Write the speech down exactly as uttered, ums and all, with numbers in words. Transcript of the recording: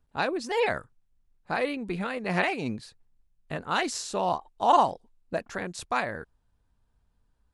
I was there, hiding behind the hangings, and I saw all that transpired.